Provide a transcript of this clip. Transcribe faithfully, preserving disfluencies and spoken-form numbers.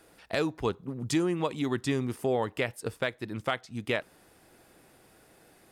output. Doing what you were doing before gets affected. In fact, you get